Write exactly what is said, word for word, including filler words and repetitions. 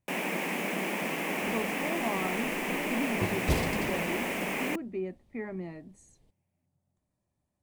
So full on, he would be at the pyramids.